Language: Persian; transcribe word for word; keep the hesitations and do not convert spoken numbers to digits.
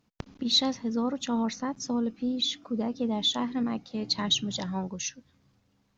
بیش از هزار و چهارصد سال پیش کودکی در شهر مکه چشم به جهان گشود.